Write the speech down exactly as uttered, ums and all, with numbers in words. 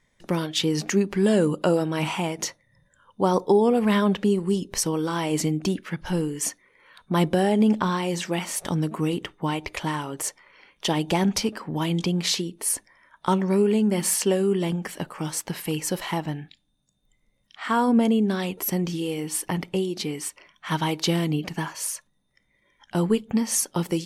Branches droop low o'er my head, while all around me weeps or lies in deep repose. My burning eyes rest on the great white clouds, gigantic winding sheets, unrolling their slow length across the face of heaven. How many nights and years and ages have I journeyed thus, a witness of the